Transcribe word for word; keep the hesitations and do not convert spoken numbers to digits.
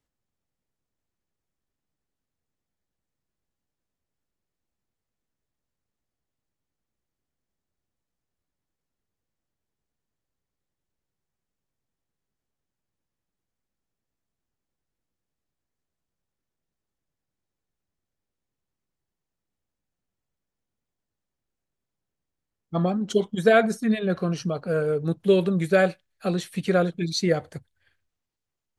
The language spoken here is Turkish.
Tamam, çok güzeldi seninle konuşmak. Ee, mutlu oldum. Güzel alış fikir alışverişi yaptık.